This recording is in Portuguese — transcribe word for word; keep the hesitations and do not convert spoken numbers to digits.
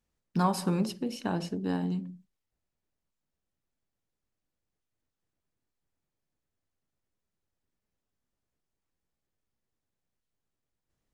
Nossa, foi muito especial essa viagem.